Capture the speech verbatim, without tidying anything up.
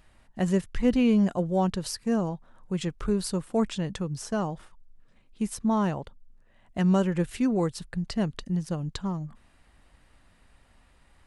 As if pitying a want of skill which had proved so fortunate to himself, he smiled, and muttered a few words of contempt in his own tongue.